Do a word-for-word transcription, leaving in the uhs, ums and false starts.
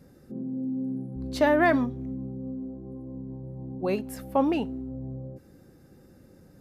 Cherem, wait for me.